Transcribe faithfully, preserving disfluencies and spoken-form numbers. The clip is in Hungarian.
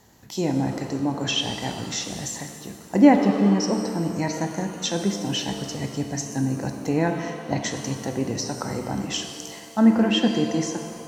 kiemelkedő magasságával is jelezhetjük. A gyertyafény az otthoni érzetet és a biztonságot jelképezte még a tél legsötétebb időszakaiban is. Amikor a sötét éjszak